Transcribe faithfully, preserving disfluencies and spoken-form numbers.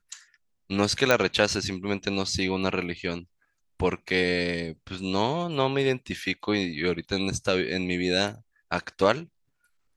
No es que la rechace, simplemente no sigo una religión, porque pues no, no me identifico y, y ahorita en esta, en mi vida actual